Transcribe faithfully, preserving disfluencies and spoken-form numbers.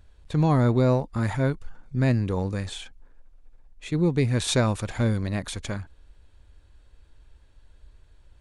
Tomorrow will, I hope, mend all this. She will be herself at home in Exeter.